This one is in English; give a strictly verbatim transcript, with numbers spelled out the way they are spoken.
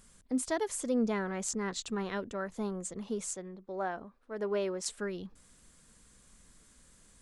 Instead of sitting down, I snatched my outdoor things and hastened below, where the way was free.